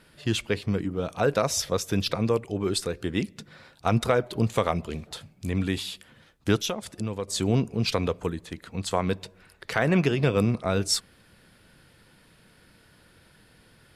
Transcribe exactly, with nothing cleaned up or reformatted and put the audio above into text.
Hier sprechen wir über all das, was den Standort Oberösterreich bewegt, antreibt und voranbringt, nämlich Wirtschaft, Innovation und Standortpolitik. Und zwar mit keinem geringeren als